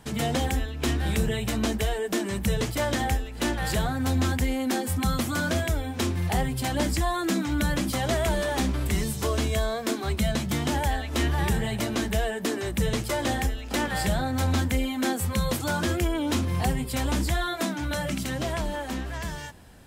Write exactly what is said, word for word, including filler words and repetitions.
Gele, yüreğimi derdini tilkele. Canıma değmez nazların, erkele canım erkele. Tez boy yanıma gel gele, yüreğimi derdini tilkele. Canıma değmez nazların, erkele canım erkele.